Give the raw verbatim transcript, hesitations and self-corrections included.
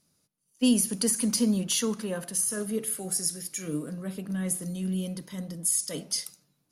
These were discontinued shortly after Soviet forces withdrew and recognized the newly independent state.